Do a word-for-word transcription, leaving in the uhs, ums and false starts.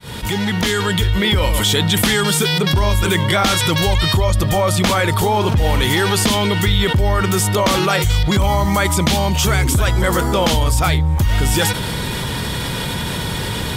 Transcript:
Give me beer and get me off, or shed your fear and sip the broth of the gods that walk across the bars you might have crawled upon. To hear a song and be a part of the starlight. We harm mics and bomb tracks like marathons hype. Cause yes.